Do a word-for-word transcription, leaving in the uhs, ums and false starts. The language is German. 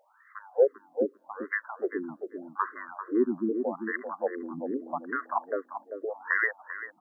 Jede Woche